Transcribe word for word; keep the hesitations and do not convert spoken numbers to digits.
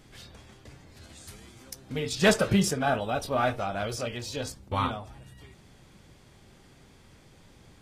I mean, it's just a piece of metal. That's what I thought. I was like, it's just, wow. you know.